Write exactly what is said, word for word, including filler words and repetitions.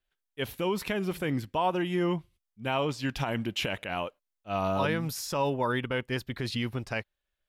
If those kinds of things bother you, now's your time to check out. Um, I am so worried about this because you've been texting